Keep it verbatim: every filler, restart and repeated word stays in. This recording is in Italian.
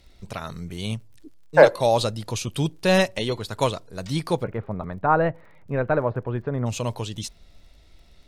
entrambi, una eh. cosa dico su tutte, e io questa cosa la dico perché è fondamentale, in realtà le vostre posizioni non sono così distinte.